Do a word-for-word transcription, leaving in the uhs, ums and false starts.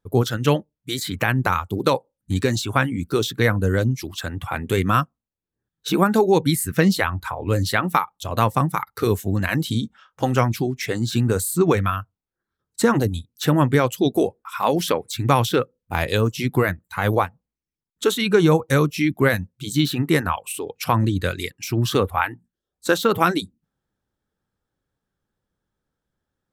过程中，比起单打独斗，你更喜欢与各式各样的人组成团队吗？喜欢透过彼此分享、讨论想法，找到方法克服难题，碰撞出全新的思维吗？这样的你千万不要错过好手情报社 by L G Grand Taiwan。 这是一个由 L G Grand 笔记型电脑所创立的脸书社团，在社团里